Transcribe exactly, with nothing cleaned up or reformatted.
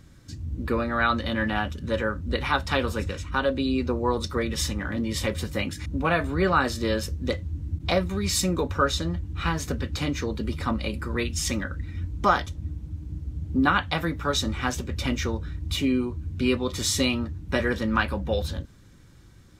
going around the internet that are that have titles like this, how to be the world's greatest singer and these types of things. What I've realized is that every single person has the potential to become a great singer, but not every person has the potential to be able to sing better than Michael Bolton.